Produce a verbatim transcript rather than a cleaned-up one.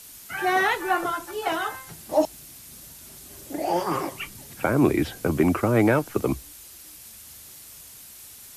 Claire, Grandma's here. Oh. Families have been crying out for them.